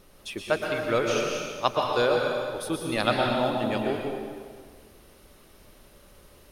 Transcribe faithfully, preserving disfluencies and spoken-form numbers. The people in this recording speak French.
Monsieur Patrick Bloch, rapporteur, pour soutenir l'amendement numéro